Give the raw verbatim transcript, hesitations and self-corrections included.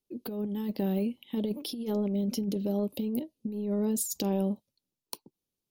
Go Nagai had a key element in developing Miura's style.